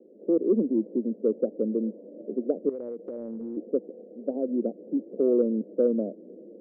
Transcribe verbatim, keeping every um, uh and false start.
So it is indeed choosing to go second, and it's exactly what I was saying. We just value that keep calling so much.